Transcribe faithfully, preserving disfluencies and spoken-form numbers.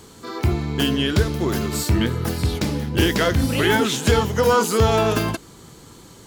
И нелепую смерть, и как прежде в глаза